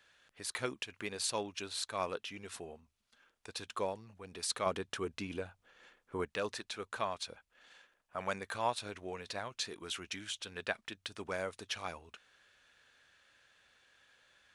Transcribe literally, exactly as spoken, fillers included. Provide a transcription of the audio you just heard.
His coat had been a soldier's scarlet uniform that had gone when discarded to a dealer who had dealt it to a carter, and when the carter had worn it out, it was reduced and adapted to the wear of the child.